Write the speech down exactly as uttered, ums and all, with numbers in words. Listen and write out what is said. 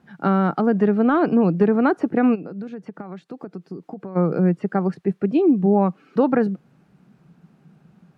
Але деревина, ну, деревина – це прям дуже цікава штука. Тут купа цікавих співпадінь, бо добре